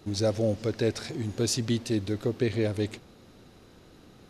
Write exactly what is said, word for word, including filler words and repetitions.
Nous avons peut-être une possibilité de coopérer avec